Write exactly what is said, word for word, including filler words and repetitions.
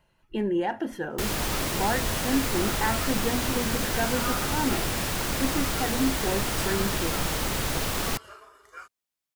In the episode, Bart Simpson accidentally discovers a comet, which is heading towards Springfield.